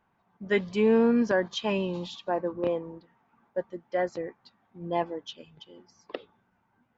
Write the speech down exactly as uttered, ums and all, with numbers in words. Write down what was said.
The dunes are changed by the wind, but the desert never changes.